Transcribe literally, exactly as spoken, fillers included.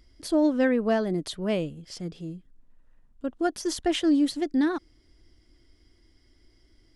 "It's all very well in its way," said he, "but what's the special use of it now?"